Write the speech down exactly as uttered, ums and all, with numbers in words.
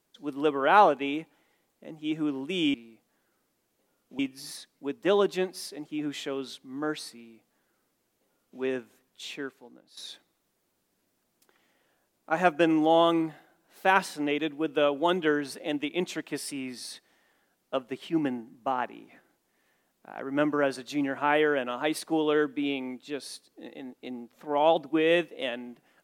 with liberality, and he who leads leads with diligence, and he who shows mercy with cheerfulness. I have been long fascinated with the wonders and the intricacies of the human body. I remember as a junior higher and a high schooler being just enthralled with and